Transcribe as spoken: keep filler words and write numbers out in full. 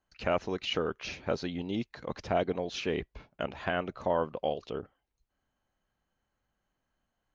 Catholic church has a unique octagonal shape and hand-carved altar.